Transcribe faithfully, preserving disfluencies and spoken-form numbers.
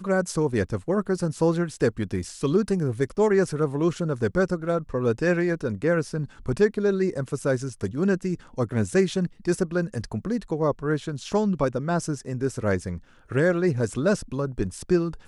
Petrograd Soviet of Workers' and Soldiers' Deputies, saluting the victorious revolution of the Petrograd proletariat and garrison, particularly emphasizes the unity, organization, discipline, and complete cooperation shown by the masses in this rising. Rarely has less blood been spilled,